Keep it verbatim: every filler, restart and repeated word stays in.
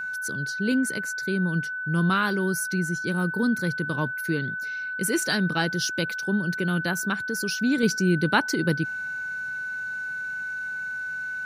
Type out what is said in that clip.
Rechts- und Linksextreme und Normalos, die sich ihrer Grundrechte beraubt fühlen. Es ist ein breites Spektrum und genau das macht es so schwierig, die Debatte über die